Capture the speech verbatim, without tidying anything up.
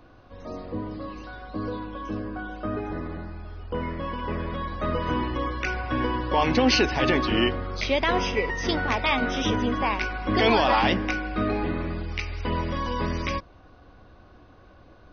广州市财政局学党史庆华诞知识竞赛，跟我来。